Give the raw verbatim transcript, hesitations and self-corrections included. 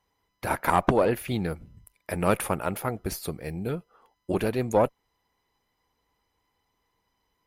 Da capo al fine. Erneut von Anfang bis zum Ende oder dem Wort